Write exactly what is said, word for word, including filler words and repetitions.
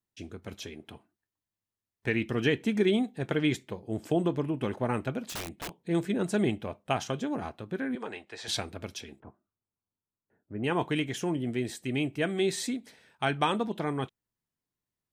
cinque per cento. Per i progetti green è previsto un fondo perduto al quaranta per cento e un finanziamento a tasso agevolato per il rimanente sessanta per cento. Veniamo a quelli che sono gli investimenti ammessi. Al bando potranno